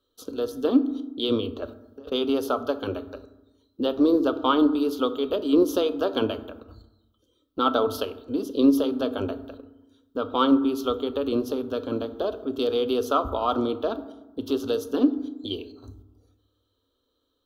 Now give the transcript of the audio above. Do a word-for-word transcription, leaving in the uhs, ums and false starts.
less than a meter, the radius of the conductor. That means the point P is located inside the conductor, not outside. It is inside the conductor. The point P is located inside the conductor with a radius of r meter, which is less than a.